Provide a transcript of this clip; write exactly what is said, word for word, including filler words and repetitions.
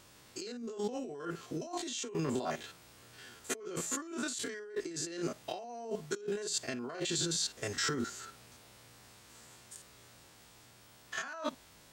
in the Lord, walk as children of light. For the fruit of the Spirit is in all goodness and righteousness and truth. How